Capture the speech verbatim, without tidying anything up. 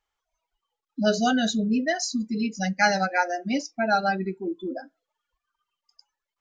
Les zones humides s'utilitzen cada vegada més per a l'agricultura.